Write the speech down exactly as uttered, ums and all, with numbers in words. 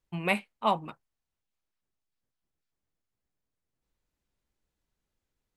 ไหมอ่อมอะ